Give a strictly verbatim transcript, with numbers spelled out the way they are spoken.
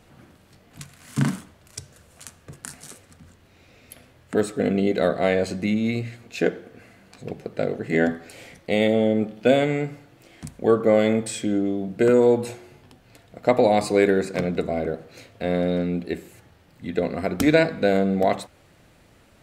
First, we're going to need our I S D chip, so we'll put that over here. And then we're going to build a couple oscillators and a divider. And if you don't know how to do that, then watch.